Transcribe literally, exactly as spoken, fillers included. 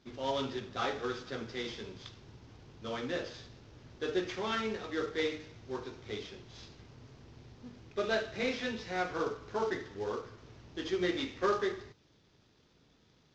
We fall into diverse temptations, knowing this, that the trying of your faith worketh patience. But let patience have her perfect work, that you may be perfect